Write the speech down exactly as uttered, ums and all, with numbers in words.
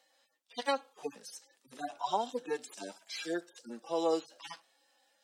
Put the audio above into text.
Check out Quizz. We've got all the good stuff, shirts and polos,